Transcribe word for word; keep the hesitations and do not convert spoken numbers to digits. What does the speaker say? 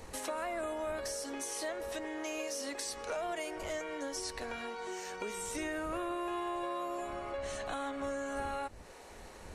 Fireworks and symphonies exploding in the sky. With you, I'm alive.